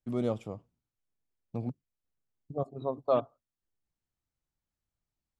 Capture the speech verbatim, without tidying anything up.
du bonheur, tu vois. Donc, dans ce sens-là.